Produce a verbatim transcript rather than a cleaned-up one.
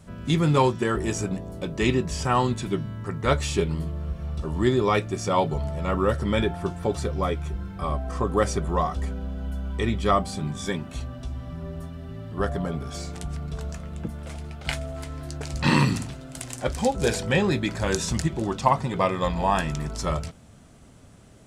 Even though there is an, a dated sound to the production, I really like this album, and I recommend it for folks that like uh, progressive rock. Eddie Jobson, Zinc. I recommend this. I pulled this mainly because some people were talking about it online. It's uh,